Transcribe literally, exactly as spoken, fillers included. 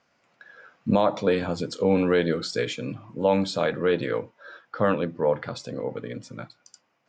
Markley has its own radio station, Longside Radio, currently broadcasting over the Internet.